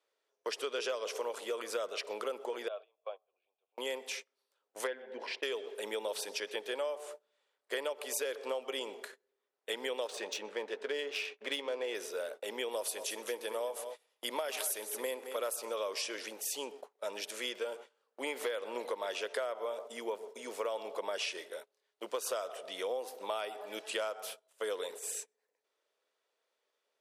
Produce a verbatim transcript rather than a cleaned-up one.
Pois todas elas foram realizadas com grande qualidade e empenho pelos intervenientes. O Velho do Restelo, em mil novecentos e oitenta e nove. Quem não quiser que não brinque, em mil novecentos e noventa e três. Grimanesa, em mil novecentos e noventa e nove. E mais recentemente, para assinalar os seus vinte e cinco anos de vida, O Inverno Nunca Mais Acaba e o, e o Verão Nunca Mais Chega. No passado dia onze de maio, no Teatro Feirense.